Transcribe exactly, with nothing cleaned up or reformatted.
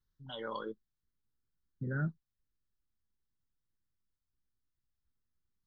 này rồi. Thì đó.